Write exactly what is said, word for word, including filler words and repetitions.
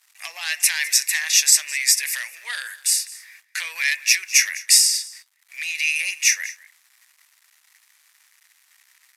a lot of times attached to some of these different words. Coadjutrix, mediatrix.